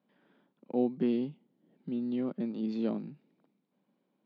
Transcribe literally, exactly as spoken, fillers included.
Obey, Mimeo and Ezion